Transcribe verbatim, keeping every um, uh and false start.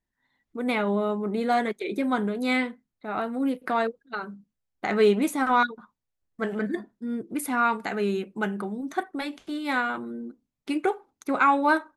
Bữa nào ờ, mình đi lên là chỉ cho mình nữa nha. Trời ơi muốn đi coi quá à. Tại vì biết sao không? Mình mình thích ừ, biết sao không? Tại vì mình cũng thích mấy cái um, kiến trúc châu Âu á.